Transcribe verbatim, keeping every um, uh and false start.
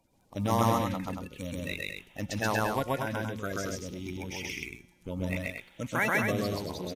a non-incumbent candidate, and tell what kind of president he or she will make. When Franklin Roosevelt was